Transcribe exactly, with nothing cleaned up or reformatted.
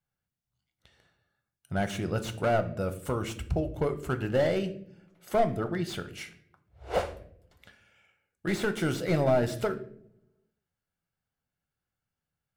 And actually, let's grab the first pull quote for today from their research. Researchers analyzed thirteen